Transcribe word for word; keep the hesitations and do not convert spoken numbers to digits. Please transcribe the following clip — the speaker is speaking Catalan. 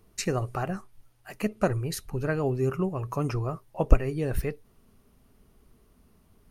l'absència del pare, aquest permís podrà gaudir-lo el cònjuge o parella de fet.